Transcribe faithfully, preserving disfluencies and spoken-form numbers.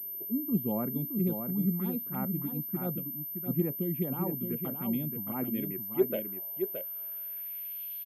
um dos órgãos um dos que responde órgãos mais que rápido mais o cidadão. Rápido, o, cidadão. O diretor-geral do departamento, Wagner Mesquita, Mesquita